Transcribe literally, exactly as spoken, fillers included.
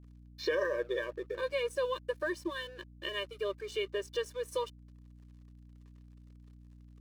Sure, I'd be happy to. Okay, so what, the first one, and I think you'll appreciate this, just with social